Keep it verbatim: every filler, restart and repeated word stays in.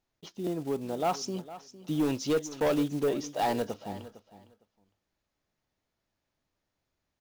Richtlinien wurden erlassen, die uns jetzt vorliegende ist eine davon.